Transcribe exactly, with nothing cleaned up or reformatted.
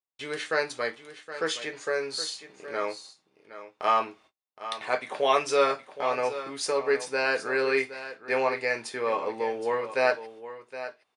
Jewish friends, my Jewish friends, Christian, my friends, Christian friends, you know, you know, um, um, Happy Kwanzaa. Happy Kwanzaa. I don't know who celebrates that, really. That, really. Didn't want to get into a, a little war with that.